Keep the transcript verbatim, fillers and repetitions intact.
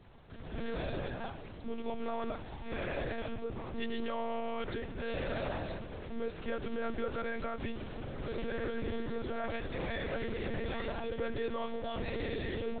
moom la wala nyinyi nyote umesikia tumeambiwa tarehe ngapi?